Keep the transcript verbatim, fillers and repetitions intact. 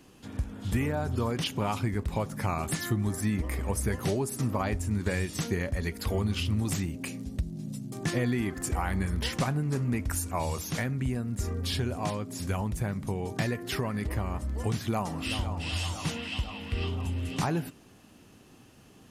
Der deutschsprachige Podcast für Musik aus der großen, weiten Welt der elektronischen Musik. Erlebt einen spannenden Mix aus Ambient, Chill-Out, Downtempo, Electronica und Lounge. Alle